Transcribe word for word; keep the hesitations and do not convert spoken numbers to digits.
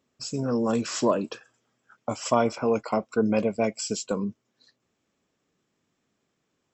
Using a life flight, a five helicopter medevac system.